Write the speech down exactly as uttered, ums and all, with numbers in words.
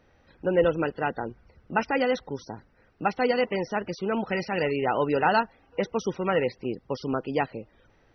donde nos maltratan. Basta ya de excusas, basta ya de pensar que si una mujer es agredida o violada es por su forma de vestir, por su maquillaje,